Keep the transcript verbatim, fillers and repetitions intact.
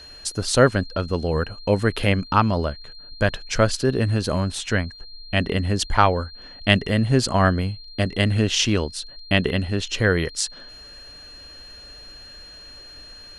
The servant of the Lord overcame Amalek, but trusted in his own strength, and in his power, and in his army, and in his shields, and in his chariots.